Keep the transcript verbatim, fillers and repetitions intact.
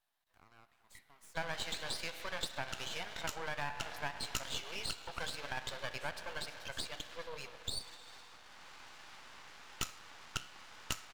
La legislació forestal vigent regularà els danys i perjuís ocasionats o derivats de les infraccions produïdes.